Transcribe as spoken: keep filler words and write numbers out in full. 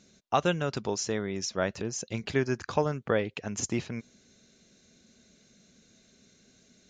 Other notable series writers included Colin Brake and Stephen